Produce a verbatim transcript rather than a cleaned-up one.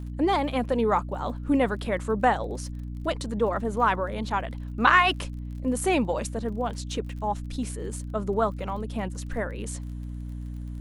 And then Anthony Rockwell, who never cared for bells, went to the door of his library and shouted, "Mike!" in the same voice that had once chipped off pieces of the welkin on the Kansas prairies.